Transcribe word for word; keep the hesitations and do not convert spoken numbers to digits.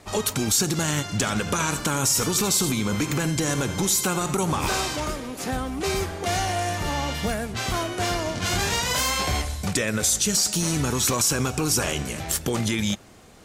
Od půl sedmé Dan Bárta s rozhlasovým big bandem Gustava Broma. Den s Českým rozhlasem Plzeň v pondělí